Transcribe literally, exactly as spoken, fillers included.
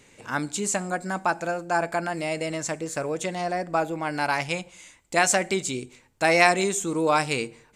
आमची संघटना पात्रधारकांना न्याय देण्यासाठी सर्वोच्च न्यायालयात बाजू मांडणार आहे, त्यासाठीची तयारी सुरू आहे